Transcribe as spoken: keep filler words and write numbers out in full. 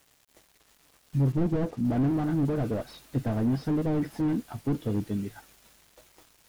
Burbuilak banan-banan gora doaz, eta gainazalera heltzean apurtu egiten dira.